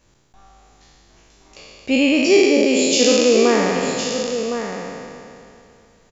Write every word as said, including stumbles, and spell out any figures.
переведи две тысячи рублей маме